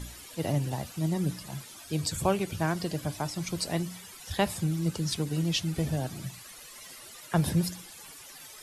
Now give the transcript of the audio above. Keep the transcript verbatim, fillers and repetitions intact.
mit einem leitenden Ermittler. Demzufolge plante der Verfassungsschutz ein Treffen mit den slowenischen Behörden. Am fünften